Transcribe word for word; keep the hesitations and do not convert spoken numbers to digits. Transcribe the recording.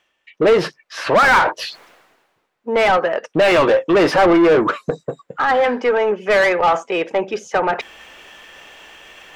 Liz Swaggart. Nailed it. Nailed it. Liz, how are you? I am doing very well, Steve. Thank you so much.